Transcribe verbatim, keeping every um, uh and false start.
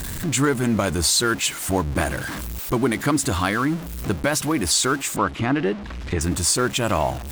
driven by the search for better. But when it comes to hiring, the best way to search for a candidate isn't to search at all.